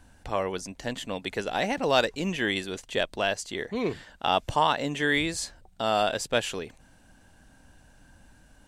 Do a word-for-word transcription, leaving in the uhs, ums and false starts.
power was intentional because I had a lot of injuries with Jep last year. Hmm. Uh, paw injuries, uh, especially.